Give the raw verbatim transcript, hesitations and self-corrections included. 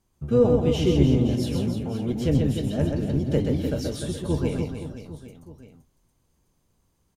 peut empêcher l'élimination en huitième de finale de l'Italie face au Sud-Coréen.